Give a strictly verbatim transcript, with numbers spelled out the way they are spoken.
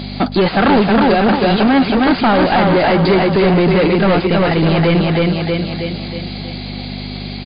Ya seru juga pasti, cuman cuman selalu ada aja itu yang beda gitu loh setiap harinya dan dan